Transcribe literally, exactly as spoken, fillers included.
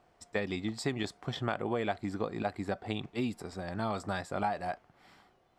It's deadly. Did you see him just push him out of the way like he's got like he's a paint beast or something? That was nice. I like that.